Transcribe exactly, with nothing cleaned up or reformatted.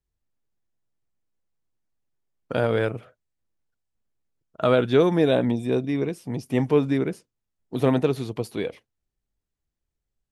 A ver, a ver, yo, mira, mis días libres, mis tiempos libres, usualmente los uso para estudiar.